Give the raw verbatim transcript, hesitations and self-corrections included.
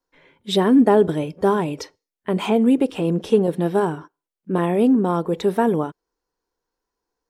Jeanne d'Albret died, and Henry became King of Navarre, marrying Margaret of Valois.